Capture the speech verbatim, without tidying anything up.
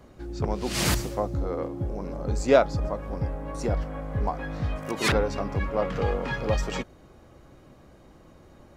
să mă duc să fac un ziar, să fac un ziar mare. Lucru care s-a întâmplat la sfârșit.